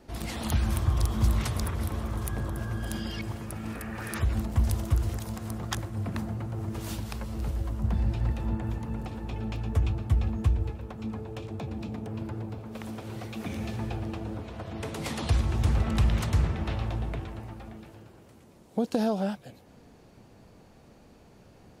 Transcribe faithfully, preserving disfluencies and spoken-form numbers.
What the hell happened?